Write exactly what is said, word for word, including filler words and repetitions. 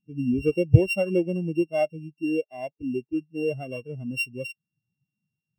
तो ये यूज़ होता है। बहुत सारे लोगों ने मुझे कहा था कि कि आप लिक्विड हाइलाइटर हमें सजेस्ट